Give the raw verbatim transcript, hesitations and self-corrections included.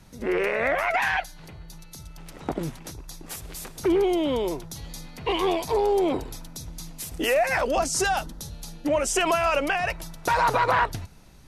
Yeah, what's up? You want a semi-automatic?